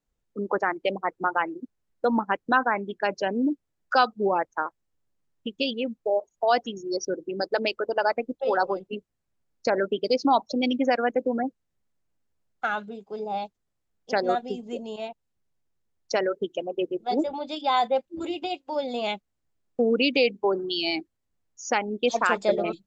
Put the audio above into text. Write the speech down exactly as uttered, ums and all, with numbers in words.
उनको जानते हैं महात्मा गांधी। तो महात्मा गांधी का जन्म कब हुआ था? ठीक है, ये बहुत इजी है सुरभि, मतलब मेरे को तो लगा था कि थोड़ा बिल्कुल। बोलती। चलो ठीक है, तो इसमें ऑप्शन देने की जरूरत है तुम्हें? हाँ बिल्कुल है। चलो इतना भी ठीक इजी है। नहीं है। चलो ठीक है, मैं दे देती हूँ। वैसे मुझे याद है, पूरी डेट बोलनी है। पूरी डेट बोलनी है। सन के अच्छा साथ चलो। में।